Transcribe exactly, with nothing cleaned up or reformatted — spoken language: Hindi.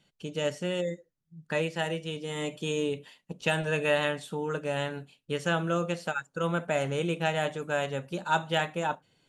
कि जैसे कई सारी चीजें हैं कि चंद्र ग्रहण, सूर्य ग्रहण, ये सब हम लोगों के शास्त्रों में पहले ही लिखा जा चुका है, जबकि अब जाके आप